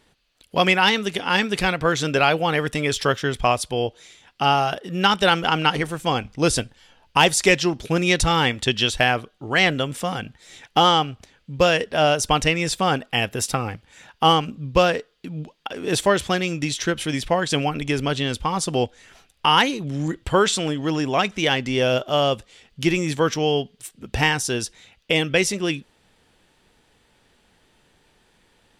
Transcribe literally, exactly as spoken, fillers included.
Well, I mean, I am the I am the kind of person that I want everything as structured as possible. Uh, not that I'm I'm not here for fun. Listen, I've scheduled plenty of time to just have random fun, um, but uh, spontaneous fun at this time. Um, but as far as planning these trips for these parks and wanting to get as much in as possible, I re- personally really like the idea of getting these virtual f- passes and basically